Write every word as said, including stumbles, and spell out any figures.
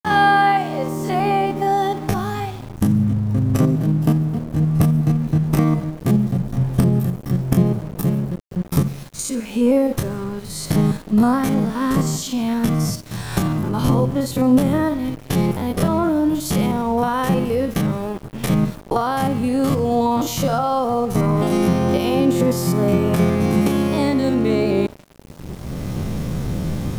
say goodbye. So here goes my last chance. I'm a hopeless romantic, and I don't understand why you don't, why you won't show your dangerously into me.